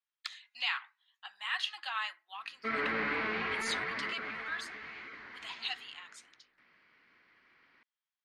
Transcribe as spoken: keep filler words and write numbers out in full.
Now, imagine a guy walking through the door and starting to give orders with a heavy accent.